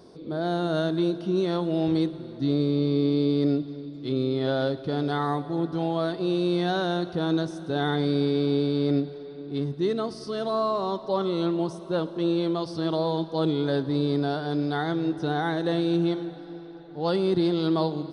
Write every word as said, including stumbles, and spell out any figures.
مالك يوم الدين إياك نعبد وإياك نستعين اهدنا الصراط المستقيم صراط الذين أنعمت عليهم غير المغضوب